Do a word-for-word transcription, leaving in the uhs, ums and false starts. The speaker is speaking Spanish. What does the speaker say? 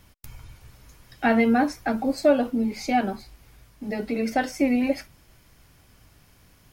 Además acusó a los milicianos de utilizar civiles